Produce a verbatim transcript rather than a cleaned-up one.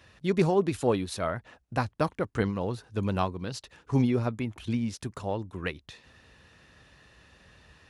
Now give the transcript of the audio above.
You behold before you, sir, that Doctor Primrose, the monogamist, whom you have been pleased to call great.